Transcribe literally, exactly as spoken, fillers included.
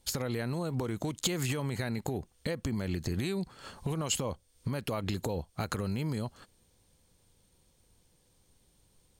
Αυστραλιανού Εμπορικού και Βιομηχανικού Επιμελητηρίου, γνωστό με το αγγλικό ακρονίμιο